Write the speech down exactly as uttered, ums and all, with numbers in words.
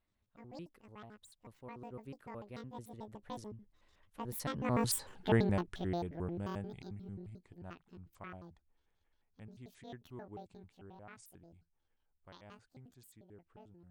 A week elapsed before Ludovico again visited the prison, for the sentinels during that period were men in whom he could not confide, and he feared to awaken curiosity by asking to see their prisoner.